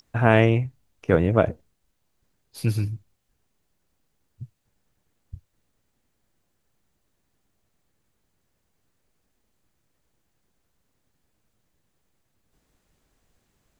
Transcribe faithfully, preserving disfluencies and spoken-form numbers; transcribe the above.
hay, kiểu như vậy.